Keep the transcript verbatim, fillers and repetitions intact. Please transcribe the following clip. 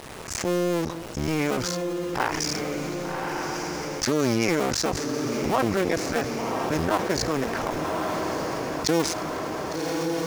Four years passed. Two years of wondering if the, the knock is going to come. Two